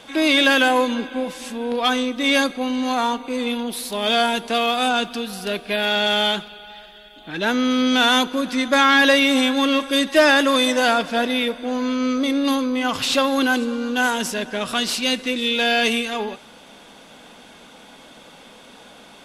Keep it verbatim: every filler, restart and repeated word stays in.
قيل لهم كفوا أيديكم وأقيموا الصلاة وآتوا الزكاة فلما كتب عليهم القتال إذا فريق منهم يخشون الناس كخشية الله أو